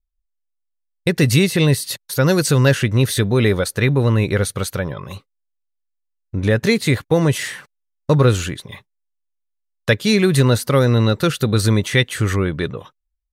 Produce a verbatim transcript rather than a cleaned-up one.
Эта деятельность становится в наши дни все более востребованной и распространенной. Для третьих помощь — образ жизни. Такие люди настроены на то, чтобы замечать чужую беду.